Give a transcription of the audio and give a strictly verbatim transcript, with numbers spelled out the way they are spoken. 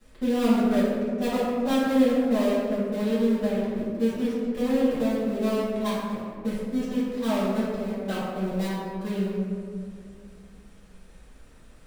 Philosopher, thou fundamental cause for avoiding investment. This is going against world capital. This species power lifting itself from the mass dream.